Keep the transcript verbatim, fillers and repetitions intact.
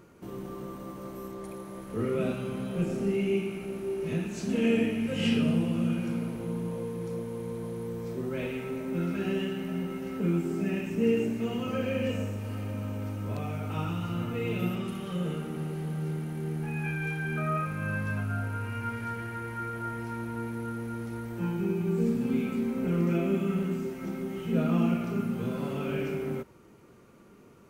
Run with me and skirt the shore. Brave the man who sets his course far beyond. Sweet the rose, sharp the thorn.